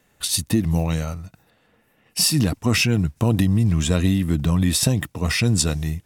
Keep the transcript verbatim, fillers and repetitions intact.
Cité de Montréal. Si la prochaine pandémie nous arrive dans les cinq prochaines années,